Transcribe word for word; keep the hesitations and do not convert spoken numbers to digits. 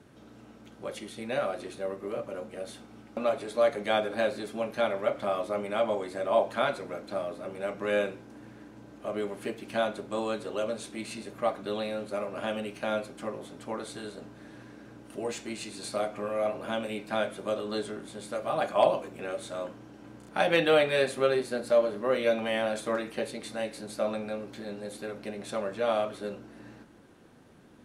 What you see now, I just never grew up, I don't guess. I'm not just like a guy that has just one kind of reptiles. I mean, I've always had all kinds of reptiles. I mean, I bred probably over fifty kinds of boids, eleven species of crocodilians, I don't know how many kinds of turtles and tortoises, and four species of cyclone, I don't know how many types of other lizards and stuff. I like all of it, you know, so. I've been doing this really since I was a very young man. I started catching snakes and selling them to, instead of getting summer jobs. And